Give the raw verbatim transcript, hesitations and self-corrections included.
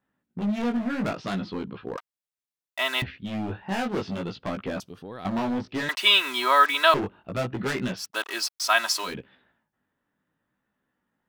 maybe you haven't heard about Sinusoid before. And if you have listened to this podcast before, I'm almost guaranteeing you already know about the greatness that is Sinusoid.